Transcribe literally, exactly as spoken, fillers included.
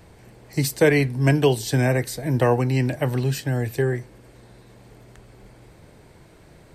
He studied Mendel's genetics and Darwinian evolutionary theory.